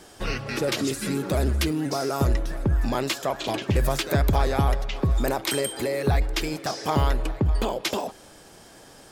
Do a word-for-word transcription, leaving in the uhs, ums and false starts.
Check me suit and Timberland. Man strap up, never step higher. Man I play play like Peter Pan. Pow pow.